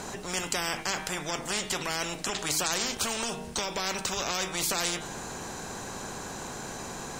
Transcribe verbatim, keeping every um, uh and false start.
មានការអភិវឌ្ឍរីកចម្រើនគ្រប់វិស័យក្នុងនោះក៏បានធ្វើឲ្យវិស័យ